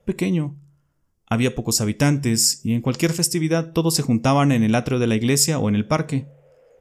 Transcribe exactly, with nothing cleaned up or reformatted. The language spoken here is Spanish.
pequeño. Había pocos habitantes y en cualquier festividad todos se juntaban en el atrio de la iglesia o en el parque.